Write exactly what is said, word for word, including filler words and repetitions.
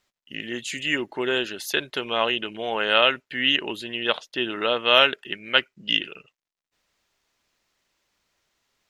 Il étudie au collège Sainte-Marie de Montréal puis aux universités de Laval et McGill.